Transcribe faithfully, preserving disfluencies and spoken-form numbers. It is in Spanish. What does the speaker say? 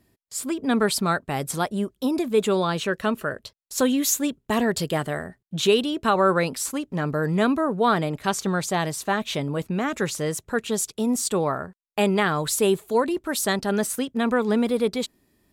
Sleep Number smart beds let you individualize your comfort, so you sleep better together. J D Power ranks Sleep Number number one in customer satisfaction with mattresses purchased in-store. And now, save forty percent on the Sleep Number limited edition.